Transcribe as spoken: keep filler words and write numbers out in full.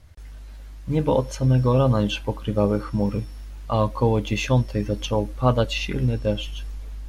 Niebo od samego rana już pokrywały chmury, a około dziesiątej zaczął padać silny deszcz.